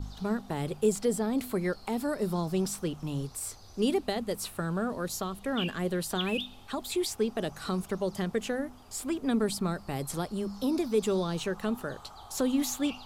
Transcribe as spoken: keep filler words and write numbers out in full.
Smart Bed is designed for your ever-evolving sleep needs. Need a bed that's firmer or softer on either side? Helps you sleep at a comfortable temperature? Sleep Number Smart Beds let you individualize your comfort, so you sleep